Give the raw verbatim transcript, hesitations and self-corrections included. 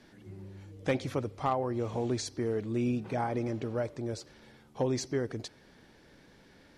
Thank you for the power of your Holy Spirit, lead, guiding, and directing us. Holy Spirit, continue.